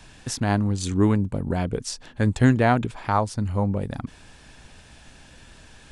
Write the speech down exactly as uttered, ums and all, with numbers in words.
This man was ruined by rabbits and turned out of house and home by them.